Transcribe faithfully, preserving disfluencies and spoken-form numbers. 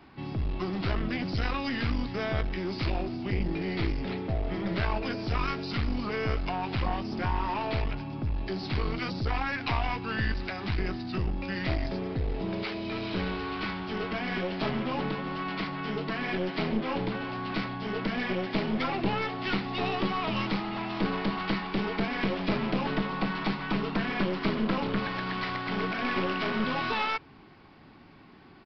Let me tell you that is all we need. Now it's time to let our guards down. It's put aside our greed and live to peace. You better know. You better know. You better know. Working for love. You better know. You better know. You better know.